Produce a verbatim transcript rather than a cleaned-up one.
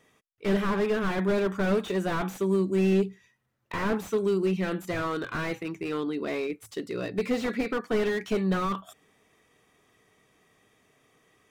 And having a hybrid approach is absolutely, absolutely hands down, I think, the only way to do it. Because your paper planner cannot